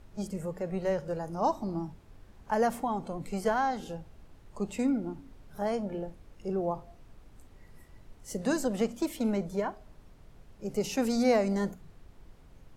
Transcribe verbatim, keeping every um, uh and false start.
du vocabulaire de la norme, à la fois en tant qu'usage, coutume, règle et loi. Ces deux objectifs immédiats étaient chevillés à une